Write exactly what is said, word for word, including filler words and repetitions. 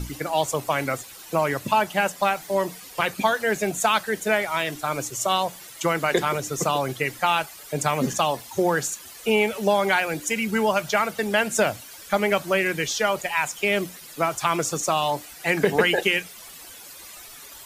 You can also find us on all your podcast platforms. My partners in soccer today, I am Thomas Hasal, joined by Thomas Hasal in Cape Cod, and Thomas Hasal, of course, in Long Island City. We will have Jonathan Mensah coming up later this show to ask him about Thomas Hasal and break it